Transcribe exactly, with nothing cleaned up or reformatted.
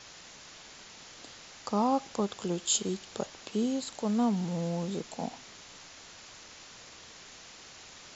как подключить подписку на музыку